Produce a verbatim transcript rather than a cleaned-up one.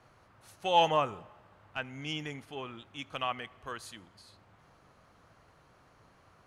formal and meaningful economic pursuits.